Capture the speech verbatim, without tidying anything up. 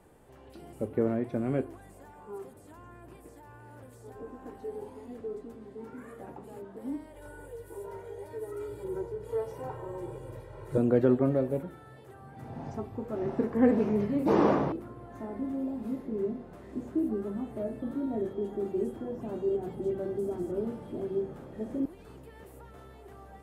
कब क्या बनाई? चना में गंगा जल कौन डालता था? सबको पवित्र कर देंगे। साधु बोला है कि इसके विवाह पर सभी लड़के को देखकर साधु ने अपने बंधु बांधव